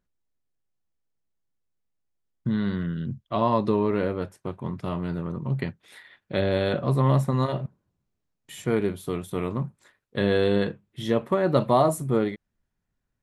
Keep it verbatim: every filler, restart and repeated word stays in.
Hmm. Aa doğru, evet. Bak onu tahmin edemedim. Okey. Ee, o zaman sana şöyle bir soru soralım. Ee, Japonya'da bazı bölge